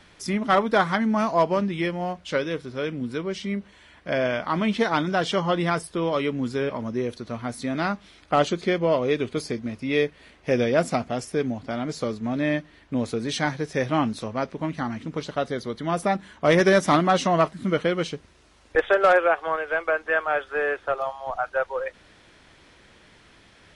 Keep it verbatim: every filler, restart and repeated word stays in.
سیم قرار بود در همین ماه آبان دیگه ما شاهد افتتاح موزه باشیم، اما اینکه الان در چه حالی هست و آیا موزه آماده افتتاح هست یا نه، قرار شد که با آقای دکتر سید مهدی هدایت سرپرست محترم سازمان نوسازی شهر تهران صحبت بکنیم که همکنون پشت خط ارتباطی ما هستن. آقای هدایت سلام بر شما، وقتتون بخیر باشه. بسم الله الرحمن الرحیم. بنده هم عرض سلام و ادب و